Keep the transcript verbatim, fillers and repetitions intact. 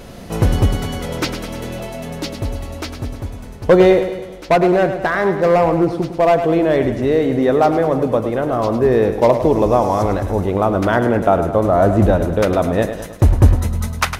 Okay, பார்த்தீங்கன்னா tank எல்லாம் வந்து சூப்பராக க்ளீன் ஆகிடுச்சு. இது எல்லாமே வந்து பார்த்தீங்கன்னா நான் வந்து கொளத்தூரில் தான் வாங்கினேன். ஓகேங்களா, அந்த மேக்னெட்டாக இருக்கட்டும், அந்த ஆசிடாக இருக்கட்டும் எல்லாமே